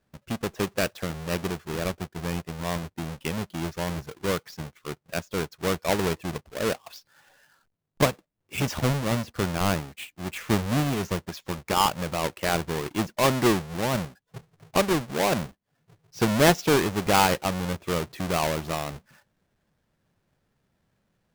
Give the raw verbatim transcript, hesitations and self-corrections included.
people take that term negatively. I don't think there's anything wrong with being gimmicky as long as it works, and for Nestor, it's worked all the way through the playoffs. But his home runs per nine, which, which for me is like this forgotten about category, is under one. Under one. So Nestor is a guy I'm going to throw two dollars on.